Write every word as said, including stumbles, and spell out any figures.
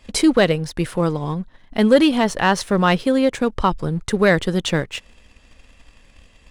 two weddings before long, and Liddy has asked for my heliotrope poplin to wear to the church.